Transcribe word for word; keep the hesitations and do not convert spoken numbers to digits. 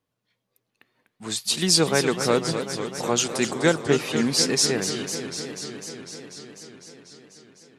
Vous utiliserez le code pour ajouter Google Play Films et séries.